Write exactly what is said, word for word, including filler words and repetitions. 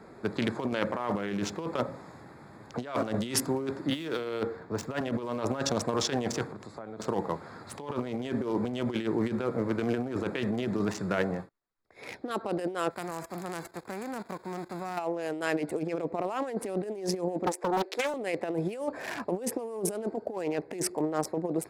телефонное право или что-то, явно действует, и э, заседание было назначено с нарушением всех процессуальных сроков. Стороны не, был, не были уведомлены за п'ять днів до засідання. Напади на канал сто дванадцять Україна прокоментували навіть у Європарламенті. Один із його представників, Нейтан Гіл, висловив занепокоєння тиском на свободу слова